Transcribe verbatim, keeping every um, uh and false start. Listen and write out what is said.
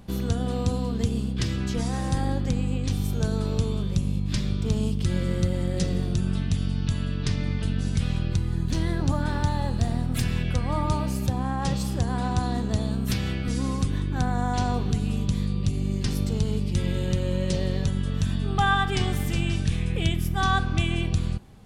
Slowly, child is slowly taken. The violence caused such silence. Who are we mistaken? But you see, it's not me.